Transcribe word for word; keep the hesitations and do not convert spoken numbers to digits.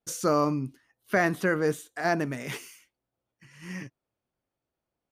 some fan service anime.